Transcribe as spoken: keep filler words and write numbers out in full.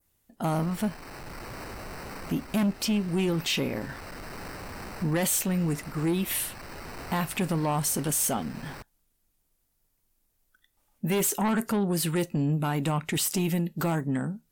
of the empty wheelchair, wrestling with grief after the loss of a son. This article was written by Doctor Stephen Gardner